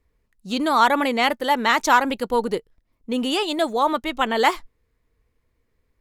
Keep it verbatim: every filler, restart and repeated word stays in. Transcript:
இன்னும் அரை மணி நேரத்துல மேட்ச் ஆரம்பிக்க போகுது. நீங்க ஏன் இன்னும் வார்ம் அப்பே பண்ணல?